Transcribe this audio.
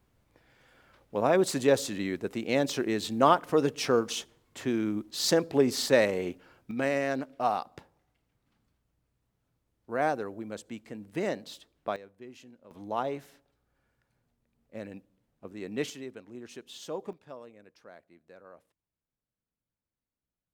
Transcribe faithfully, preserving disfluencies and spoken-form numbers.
Well, I would suggest to you that the answer is not for the church to simply say, man up. Rather, we must be convinced by a vision of life and an, of the initiative and leadership so compelling and attractive that our